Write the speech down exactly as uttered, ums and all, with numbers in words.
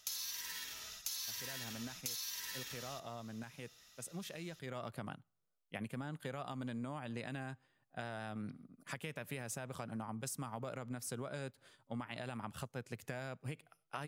خلالها من ناحية القراءة، من ناحية بس مش أي قراءة كمان، يعني كمان قراءة من النوع اللي أنا حكيت فيها سابقا أنه عم بسمع وبقرأ بنفس الوقت ومعي قلم عم خطط الكتاب وهيك. هاي